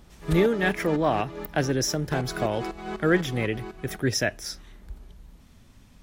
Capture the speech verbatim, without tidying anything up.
New natural law, as it is sometimes called, originated with grisettes.